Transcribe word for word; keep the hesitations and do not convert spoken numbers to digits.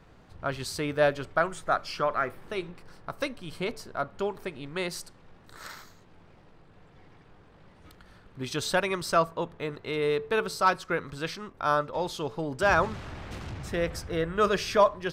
As you see there, just bounced that shot, I think. I think he hit. I don't think he missed. But he's just setting himself up in a bit of a side-scraping position. And also hull down. Takes another shot and just